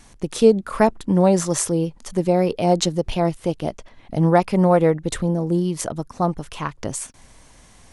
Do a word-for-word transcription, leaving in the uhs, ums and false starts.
The kid crept noiselessly to the very edge of the pear thicket and reconnoitered between the leaves of a clump of cactus.